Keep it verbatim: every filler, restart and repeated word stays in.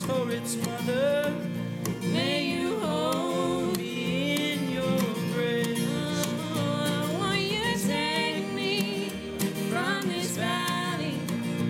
for its mother. May you hold me in your grace. Oh, won't you take me from this valley